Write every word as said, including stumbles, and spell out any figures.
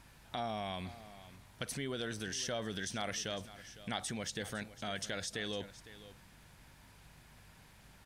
Um, but to me, whether there's a shove or there's not a shove, not too much different. Uh, just got to stay low.